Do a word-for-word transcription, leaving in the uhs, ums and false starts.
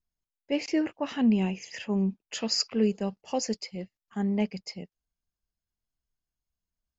Beth yw'r gwahaniaeth rhwng trosglwyddo positif a negatif?